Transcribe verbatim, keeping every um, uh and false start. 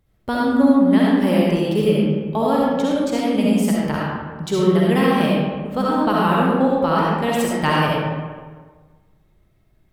पंगु न भयते गिरिम, और जो चल नहीं सकता, जो लंगड़ा है, वह पहाड़ों को पार कर सकता है।